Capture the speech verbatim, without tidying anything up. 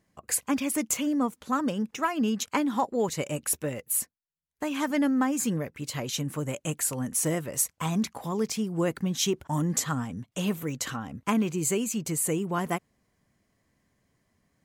and has a team of plumbing, drainage and hot water experts. They have an amazing reputation for their excellent service and quality workmanship on time, every time, and it is easy to see why they